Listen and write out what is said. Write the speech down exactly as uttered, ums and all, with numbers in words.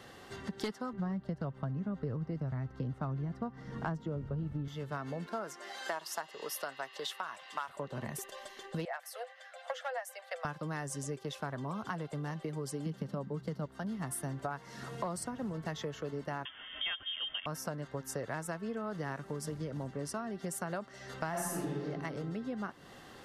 کتاب و کتابخوانی را به عهده دارد که این فعالیت‌ها از جایگاهی ویژه و ممتاز در سطح استان و کشور برخوردار است. وی افزود: خوشحال هستیم که مردم عزیز کشور ما علاقه‌مند به حوزه کتاب و کتابخوانی هستند و آثار منتشر شده در آستان قدس رضوی را در حوزه امام رضا علیه السلام و سیره ائمه